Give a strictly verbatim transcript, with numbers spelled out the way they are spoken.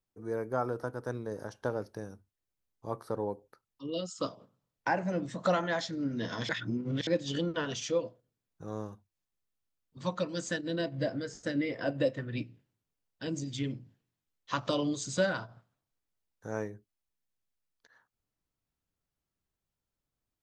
بيرجع لي طاقة تاني اشتغل تاني اكتر وقت. خلاص. عارف انا بفكر اعمل ايه عشان عشان حاجه تشغلني عن الشغل. اه. بفكر مثلا ان انا ابدا مثلا ايه ابدا تمرين، انزل جيم حتى لو نص ساعه. ايوه.